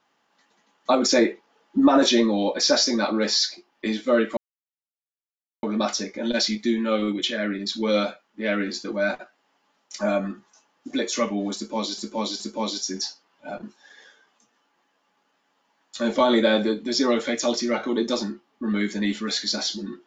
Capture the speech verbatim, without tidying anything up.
I would say managing or assessing that risk is very problematic unless you do know which areas were the areas that where um, blitz rubble was deposited, deposited, deposited. Um, and finally, there, the, the zero fatality record, it doesn't remove the need for risk assessment.